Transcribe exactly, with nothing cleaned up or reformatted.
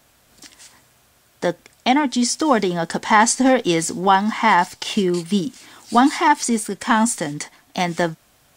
The energy stored in a capacitor is one half Q V. One half is a constant, and the